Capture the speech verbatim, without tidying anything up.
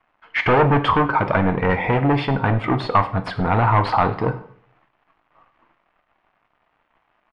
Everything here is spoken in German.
Steuerbetrug hat einen erheblichen Einfluss auf nationale Haushalte.